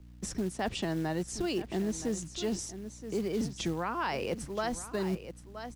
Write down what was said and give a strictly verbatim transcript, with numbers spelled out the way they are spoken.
misconception that it's sweet, and this is just, it is dry. It's less than